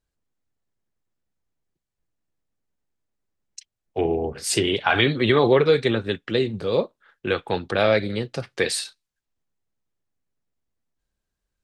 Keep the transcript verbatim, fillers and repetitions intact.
Uh, sí, a mí yo me acuerdo que los del Play dos los compraba a quinientos pesos.